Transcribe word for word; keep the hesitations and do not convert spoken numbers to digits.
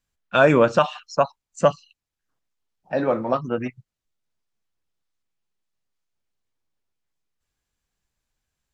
ايوه صح صح صح. حلوه الملاحظه دي.